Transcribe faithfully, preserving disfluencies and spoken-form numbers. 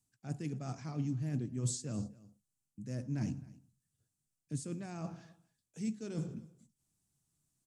I think about how you handled yourself that night. And so now he could have